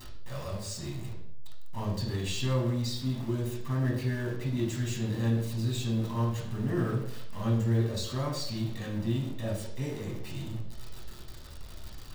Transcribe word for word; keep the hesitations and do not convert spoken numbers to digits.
L L C. On today's show, we speak with primary care pediatrician and physician entrepreneur Andre Ostrowski, M D, F A A P.